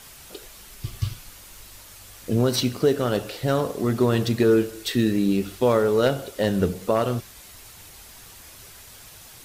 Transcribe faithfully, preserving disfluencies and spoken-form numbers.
And once you click on account, we're going to go to the far left and the bottom